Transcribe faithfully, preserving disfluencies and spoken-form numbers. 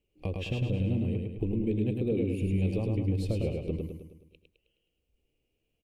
Akşam dayanamayıp bunun beni ne kadar üzdüğünü yazan bir mesaj attım.